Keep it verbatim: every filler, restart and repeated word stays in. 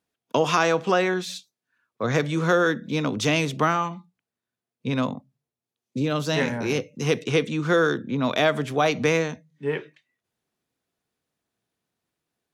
Ohio players? Or have you heard, you know, James Brown? You know, you know what I'm saying? Yeah. Have, have you heard, you know, Average White Bear? Yep.